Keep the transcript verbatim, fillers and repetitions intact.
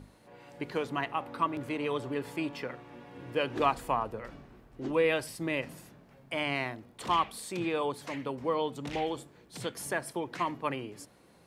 because my upcoming videos will feature The Godfather, Will Smith, and top C E Os from the world's most successful companies.